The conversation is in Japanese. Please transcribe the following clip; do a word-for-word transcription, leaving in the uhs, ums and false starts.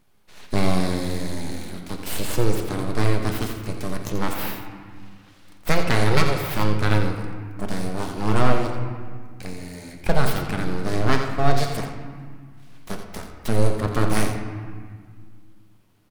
えー、私、清水からお題を出させていただきます。前回山口さんからのお題は呪い、えー、工藤さんからのお題は口実だったということで、